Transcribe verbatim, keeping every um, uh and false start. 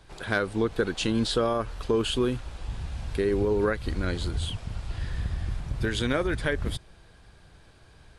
have looked at a chainsaw closely, okay, will recognize this. There's another type of